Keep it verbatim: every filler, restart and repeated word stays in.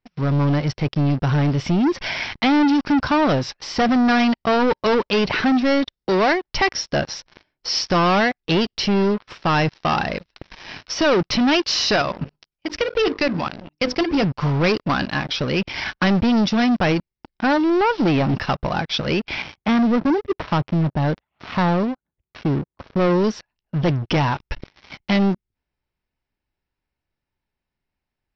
Ramona is taking you behind the scenes, and you can call us seven nine zero, zero eight hundred or text us star eight two five five. So tonight's show, it's going to be a good one. It's going to be a great one, actually. I'm being joined by a lovely young couple, actually, and we're going to be talking about how to close the gap. And